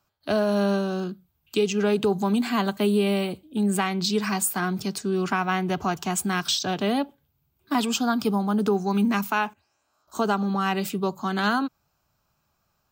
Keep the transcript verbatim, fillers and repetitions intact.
یه جورایی دومین حلقه این زنجیر هستم که توی روند پادکست نقش داره. مجبور شدم که به عنوان دومین نفر خودم رو معرفی بکنم.